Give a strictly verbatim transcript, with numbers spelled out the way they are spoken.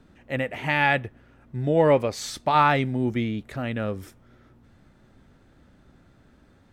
and it had more of a spy movie kind of